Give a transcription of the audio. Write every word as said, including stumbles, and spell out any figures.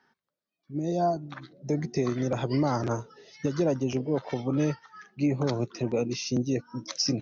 Meya Dr Nyirahabimana yagaragaje ubwoko bune bw'ihohoterwa rishingiye ku gitsina.